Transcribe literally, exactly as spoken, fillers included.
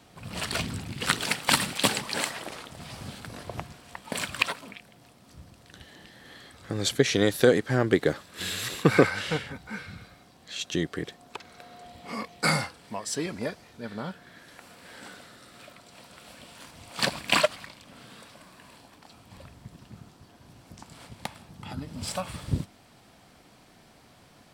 And there's fish in here thirty pound bigger. Stupid. Might see them yet, never know. Panic and stuff.